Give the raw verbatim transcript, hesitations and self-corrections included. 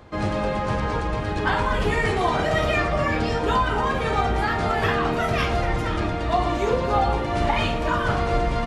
I don't want to hear anymore. You want to hear more? You? No, I want to hear more. I'm not going out. What's that? Oh, you go. Hey, come on.